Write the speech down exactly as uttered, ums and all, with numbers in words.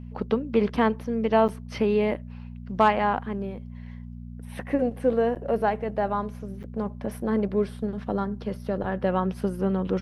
okudum. Bilkent'in biraz şeyi bayağı hani sıkıntılı, özellikle devamsızlık noktasında hani bursunu falan kesiyorlar, devamsızlığın olur